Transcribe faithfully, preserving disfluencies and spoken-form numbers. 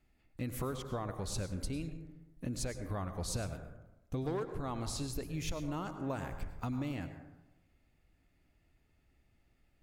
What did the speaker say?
In First Chronicles seventeen and Second Chronicles seven, the Lord promises that you shall not lack a man.